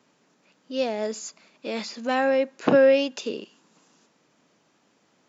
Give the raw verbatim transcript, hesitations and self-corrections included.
Yes, it's very pretty.